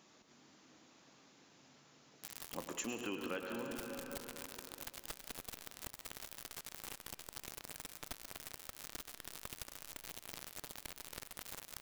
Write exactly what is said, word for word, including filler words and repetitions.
А почему ты утратила?